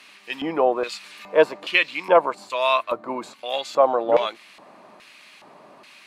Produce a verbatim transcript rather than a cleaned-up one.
And you know this, as a kid, you never saw a goose all summer long.